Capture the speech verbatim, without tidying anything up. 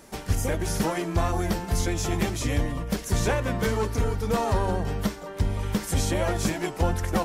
Chcę być swoim małym trzęsieniem ziemi. Chcę, żeby było trudno. Chcę się od ciebie potknąć.